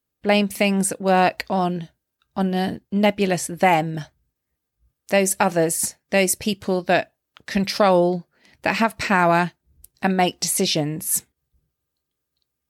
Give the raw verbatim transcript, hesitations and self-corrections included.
blame things at work on, on a nebulous them. Those others, those people that control, that have power and make decisions.